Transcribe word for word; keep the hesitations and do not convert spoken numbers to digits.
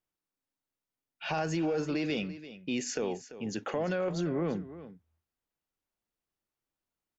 As he was leaving, he saw, in the corner of the room,